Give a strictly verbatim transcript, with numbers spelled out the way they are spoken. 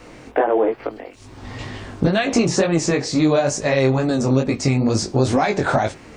got away from me. The nineteen seventy-six U S A Women's Olympic team was, was right to cry.